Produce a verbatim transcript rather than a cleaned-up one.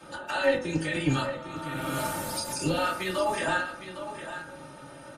آية كريمة وفي ضوئها